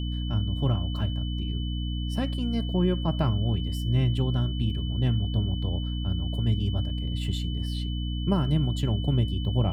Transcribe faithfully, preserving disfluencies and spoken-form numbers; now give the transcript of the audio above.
あのホラーを描いたっていう。最近ねこういうパターン多いですね。ジョーダン・ピールもねもともとあのコメディ畑出身ですし、まあねもちろんコメディとホラー